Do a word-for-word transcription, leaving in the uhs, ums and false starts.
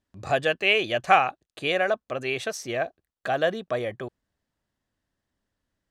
भजते यथा केरळप्रदेशस्य कलरिपयटु।